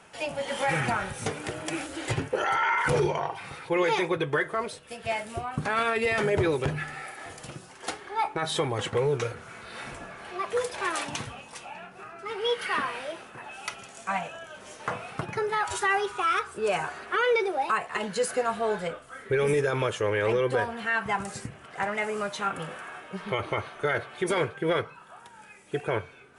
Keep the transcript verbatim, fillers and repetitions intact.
Think with the breadcrumbs. What do I think with the breadcrumbs? Think add more? Uh, yeah, maybe a little bit. Let, Not so much, but a little bit. Let me try. Let me try. Alright. It comes out very fast? Yeah. I want to do it. Alright, I'm just going to hold it. We don't need that much, Romeo. A I little bit. I don't have that much. I don't have any more chopped meat. Come on, come on. Go ahead. Keep going. Keep going. Keep going.